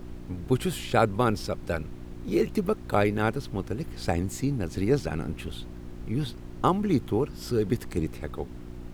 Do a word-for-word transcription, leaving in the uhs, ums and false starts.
بہٕ چھس شادمان سپدان ییٚلہ تہ بہٕ کائناتس متعلق ساینسی نظریہٕ زانان چھس یس عملی طور ثٲبت کٔرتھ ہیکو۔